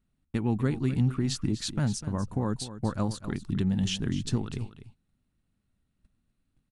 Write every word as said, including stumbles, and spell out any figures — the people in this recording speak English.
It will greatly increase the expense of our courts or else greatly diminish their utility.